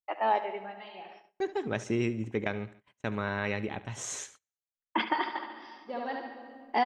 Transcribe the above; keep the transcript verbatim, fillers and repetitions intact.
Nggak tahu ada di mana ya. Masih dipegang sama yang di atas. Zaman,